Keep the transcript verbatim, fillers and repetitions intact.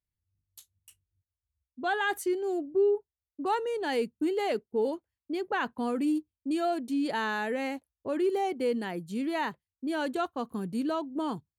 Bọ́lá Tinubu, gómìnà ìpínlẹ̀ Èkó nígbà kan rí ni ó di ààrẹ orílẹ̀-èdè Nàìjíríà ní ọjọ́ kọkàndínlọ́gbọ̀n